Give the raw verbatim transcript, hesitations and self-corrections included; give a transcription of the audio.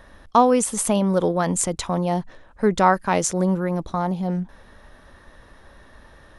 "Always the same, little one," said Tonya, her dark eyes lingering upon him.